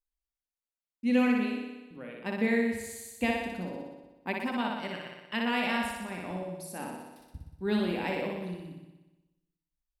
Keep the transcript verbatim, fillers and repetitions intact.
You know what I mean? Right. I'm very skeptical. I come up and and I ask my own self. Really, I only